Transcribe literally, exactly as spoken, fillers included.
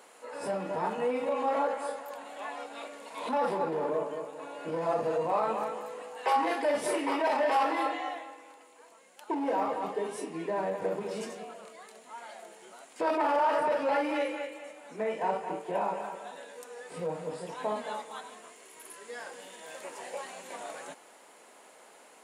संतान नहीं तो महाराज हाँ बोलो या भगवान ये कैसी लीला है मालिक, ये आपकी कैसी लीला है प्रभु जी। तो महाराज बतलाइए मैं आपकी क्या सेवा कर सकता हूँ।